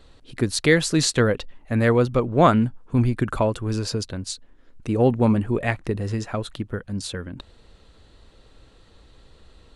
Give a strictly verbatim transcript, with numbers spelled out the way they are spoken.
He could scarcely stir it, and there was but one whom he could call to his assistance, the old woman who acted as his housekeeper and servant.